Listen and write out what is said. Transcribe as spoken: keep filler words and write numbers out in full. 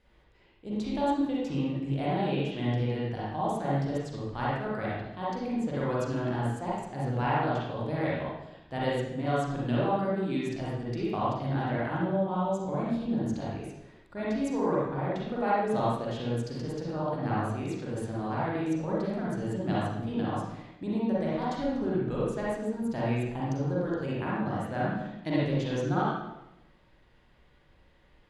In two thousand fifteen, the N I H mandated that all scientists who applied for a grant had to consider what's known as sex as a biological variable. That is, males could no longer be used as the default in either animal models or in human studies. Grantees were required to provide results that showed statistical analyses for the similarities or differences in males and females, meaning that they had to include both sexes in studies and deliberately analyze them, and if they chose not